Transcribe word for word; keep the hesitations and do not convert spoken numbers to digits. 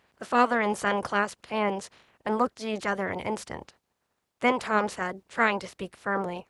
The father and son clasped hands and looked at each other an instant. Then Tom said, trying to speak firmly,